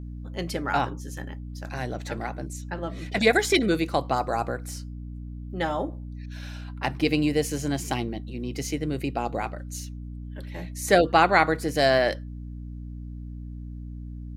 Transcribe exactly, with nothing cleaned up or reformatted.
and Tim Robbins oh, is in it. So I love Tim Robbins. I love him. Have you ever seen a movie called Bob Roberts? No. I'm giving you this as an assignment. You need to see the movie Bob Roberts. Okay. So Bob Roberts is a